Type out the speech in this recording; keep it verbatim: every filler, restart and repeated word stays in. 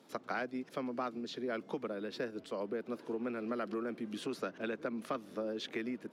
عادي. فما بعض المشاريع الكبرى اللي شهدت صعوبات، نذكر منها الملعب الأولمبي بسوسة اللي تم فض إشكالية